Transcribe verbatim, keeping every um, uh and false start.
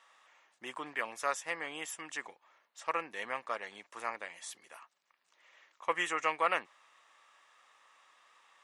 미군 병사 세 명이 숨지고 서른네 명가량이 부상당했습니다. 커비 조정관은